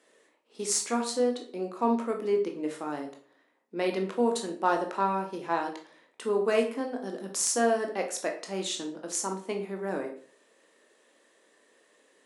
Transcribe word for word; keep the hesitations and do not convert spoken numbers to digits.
He strutted, incomparably dignified, made important by the power he had to awaken an absurd expectation of something heroic.